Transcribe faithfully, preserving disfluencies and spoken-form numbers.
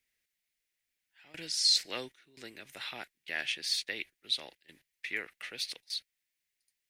How does slow cooling of the hot gaseous state result in pure crystals?